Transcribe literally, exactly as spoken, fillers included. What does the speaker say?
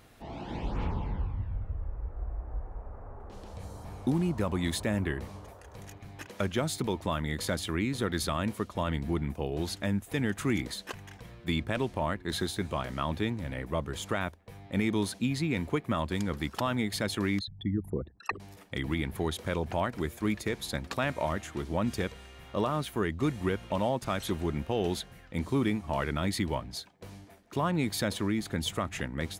UniW Standard. Adjustable climbing accessories are designed for climbing wooden poles and thinner trees. The pedal part, assisted by a mounting and a rubber strap, enables easy and quick mounting of the climbing accessories to your foot. A reinforced pedal part with three tips and clamp arch with one tip allows for a good grip on all types of wooden poles, including hard and icy ones. Climbing accessories construction makes